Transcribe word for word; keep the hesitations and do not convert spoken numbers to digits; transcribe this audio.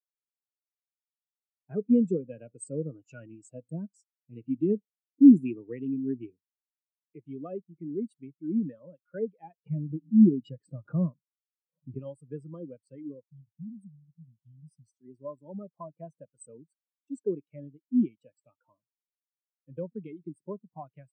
I hope you enjoyed that episode on the Chinese head taps, and if you did, please leave a rating and review. If you like, you can reach me through email at craig at canada e h x dot com. You can also visit my website where you'll find hundreds of articles on Canada's history as well as all my podcast episodes. Just go to canada e h x dot com. And don't forget, you can support the podcast